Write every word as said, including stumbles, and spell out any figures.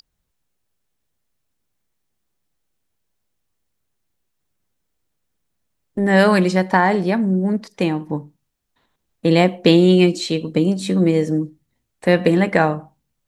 Não, ele já tá ali há muito tempo. Ele é bem antigo, bem antigo mesmo. Então é bem legal.